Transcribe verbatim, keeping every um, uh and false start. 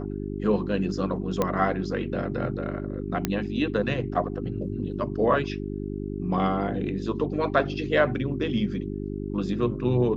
reorganizando alguns horários aí da, da, da, da minha vida, né? Estava também concluindo após, mas eu tô com vontade de reabrir um delivery. Inclusive, eu tô,